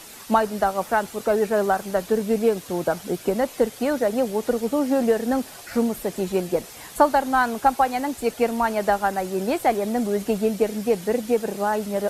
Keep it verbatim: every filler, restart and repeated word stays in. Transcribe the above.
Майдындағы Франкфурт әуежайларында дүрбелең туды. Өйткені тіркеу және отырғызу жүйелерінің жұмысы тежелген. Салдарынан компанияның тек Германияда ғана емес, әлемнің өзге елдерінде бірде-бір лайнері